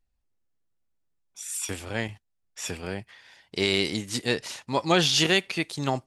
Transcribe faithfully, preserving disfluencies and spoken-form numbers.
C'est vrai, c'est vrai et il dit heu, moi moi je dirais que qu'ils n'ont